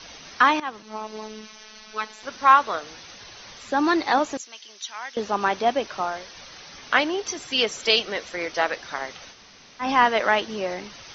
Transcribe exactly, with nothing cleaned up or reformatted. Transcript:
I have a problem. What's the problem? Someone else is making charges on my debit card. I need to see a statement for your debit card. I have it right here.